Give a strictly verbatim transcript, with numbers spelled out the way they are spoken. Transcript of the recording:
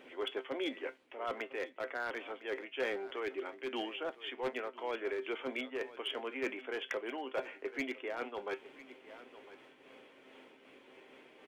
di queste famiglie. Tramite la Caritas di Agrigento e di Lampedusa si vogliono accogliere due famiglie, possiamo dire, di fresca venuta e quindi che hanno